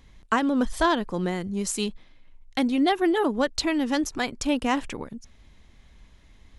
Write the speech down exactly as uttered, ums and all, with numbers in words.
I'm a methodical man, you see, and you never know what turn events might take afterwards.